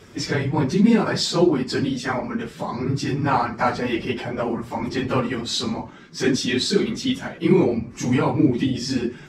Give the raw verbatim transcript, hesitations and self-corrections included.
X 我今天要来稍微整理一下我们的房间，那大家也可以看到我的房间到底有什么神奇的摄影器材。因为我们主要目的是